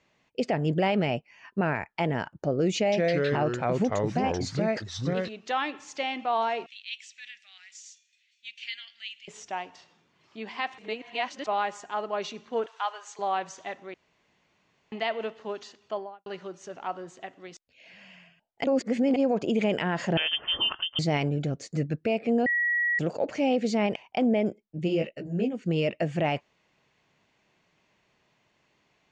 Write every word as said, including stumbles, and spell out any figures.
is daar niet blij mee. Maar Anna Palucci houdt voet bij stuk. If you don't stand by the expert advice, you cannot lead this state. You have to lead the advice, otherwise you put others' lives at risk. And that would have put the livelihoods of others at risk. En volgens de meneer wordt iedereen aangeraden zijn nu dat de beperkingen opgeheven zijn en men weer min of meer vrij